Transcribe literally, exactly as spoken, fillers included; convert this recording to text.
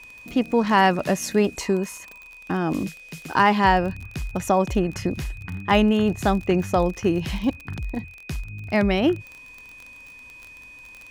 People have a sweet tooth. Um, I have a salty tooth. I need something salty. Hermès?